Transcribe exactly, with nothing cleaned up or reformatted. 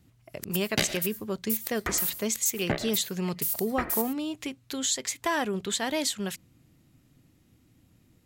Μια κατασκευή που υποτίθεται ότι σε αυτές τις ηλικίες του δημοτικού ακόμη τους εξητάρουν, τους αρέσουν.